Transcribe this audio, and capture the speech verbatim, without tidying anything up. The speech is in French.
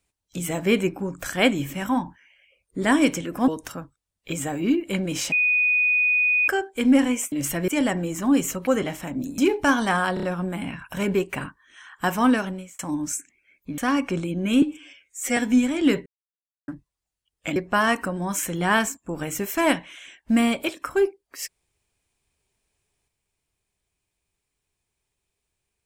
Ils avaient des goûts très différents. L'un était le grand autre. Ésaü aimait Jacob. Jacob aimait rester le savait à la maison et s'occuper de la famille. Dieu parla à leur mère, Rebecca, avant leur naissance. Il savait que l'aîné servirait le père. Elle ne savait pas comment cela pourrait se faire, mais elle crut